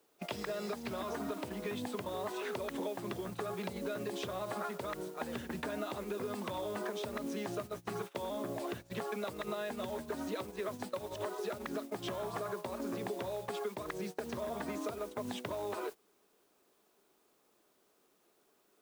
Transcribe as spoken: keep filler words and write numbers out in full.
Glieder in das Glas und dann fliege ich zum Mars. Lauf rauf und runter wie Lieder in den Charts. Und sie tanzt wie keine andere im Raum. Kein Standard, sie ist anders, diese Frau. Sie gibt den anderen einen auf, dass sie an, sie rastet aus. Schreibt sie an, sie sagt mir ciao. Sage, warte sie worauf, ich bin wach, sie ist der Traum. Sie ist alles, was ich brauche.